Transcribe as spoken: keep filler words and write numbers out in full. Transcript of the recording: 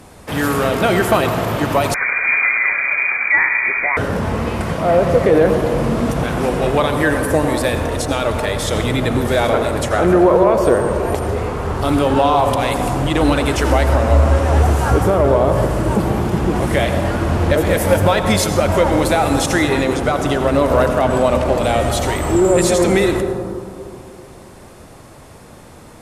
You're, uh, no, you're fine. Your bike's... Alright, that's okay there. Well, well, what I'm here to inform you is that it's not okay, so you need to move it out of the lane of traffic. Under what law, sir? Under the law of, like, you don't want to get your bike run over. It's not a law. Okay. If, okay. If, if my piece of equipment was out on the street and it was about to get run over, I'd probably want to pull it out of the street. It's just a...